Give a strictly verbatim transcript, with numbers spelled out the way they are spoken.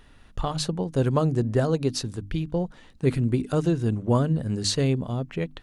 Possible that among the delegates of the people there can be other than one and the same object?